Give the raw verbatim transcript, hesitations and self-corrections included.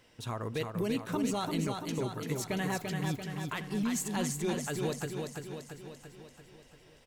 But when, when it comes out in October, it's going to have to be at least as good as what